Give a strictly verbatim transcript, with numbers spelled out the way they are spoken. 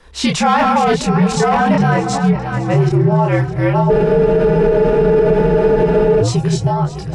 She tried hard to reach down and into the water, she could not.